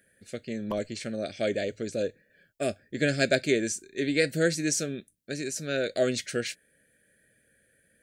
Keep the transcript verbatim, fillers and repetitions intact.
fucking Mikey's trying to like hide April. He's like, oh, you're gonna hide back here. This if you get Percy, there's some, there's some uh, orange crush.